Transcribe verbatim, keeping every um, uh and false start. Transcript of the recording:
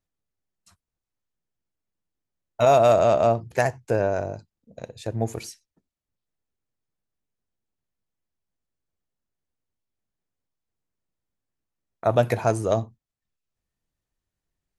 اه اه اه اه بتاعت آه آه، شارموفرز. اه بنك الحظ اه.